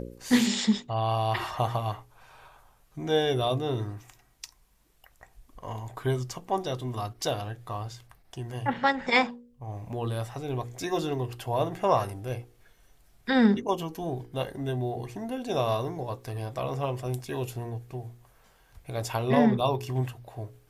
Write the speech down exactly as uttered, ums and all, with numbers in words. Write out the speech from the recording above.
아, 근데 나는 어 그래도 첫 번째가 좀 더 낫지 않을까 싶긴 해. 첫 번째. 어, 뭐 내가 사진을 막 찍어주는 걸 좋아하는 편은 아닌데 응. 찍어줘도 나 근데 뭐 힘들진 않은 것 같아. 그냥 다른 사람 사진 찍어주는 것도 그러니까 잘 나오면 응. 나도 기분 좋고.